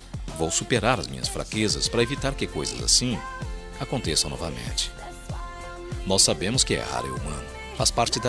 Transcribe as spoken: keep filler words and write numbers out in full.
Vou superar as minhas fraquezas para evitar que coisas assim aconteçam novamente. Nós sabemos que errar é humano, faz parte da